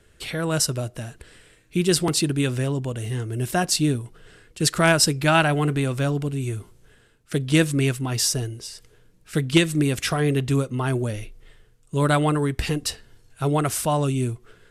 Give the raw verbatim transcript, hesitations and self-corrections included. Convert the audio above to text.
care less about that. He just wants you to be available to him. And if that's you, just cry out, say, God, I want to be available to you. Forgive me of my sins. Forgive me of trying to do it my way. Lord, I want to repent. I want to follow you.